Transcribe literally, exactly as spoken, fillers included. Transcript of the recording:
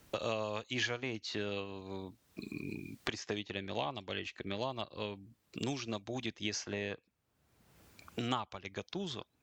И жалеть представителя Милана, болельщика Милана нужно будет, если Наполи Гаттузо